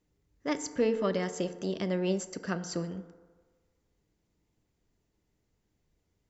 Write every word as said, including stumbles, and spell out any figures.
Let's pray for their safety and the rains to come soon.